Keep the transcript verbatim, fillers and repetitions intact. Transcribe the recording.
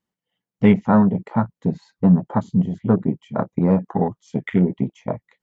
They found a cactus in the passenger's luggage at the airport's security check.